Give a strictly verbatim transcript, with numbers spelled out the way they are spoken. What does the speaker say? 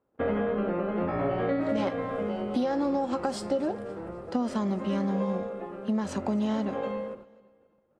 ねえ、ピアノのお墓知ってる？父さんのピアノも今そこにある。